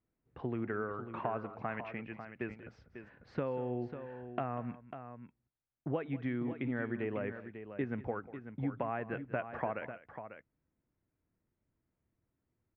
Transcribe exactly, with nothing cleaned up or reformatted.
polluter or cause of climate change, it's business. So um, what you do in your everyday life is important. You buy the, that product.